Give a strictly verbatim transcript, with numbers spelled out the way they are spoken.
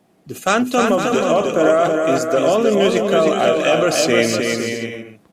The Phantom of the Opera is the only musical I've ever seen.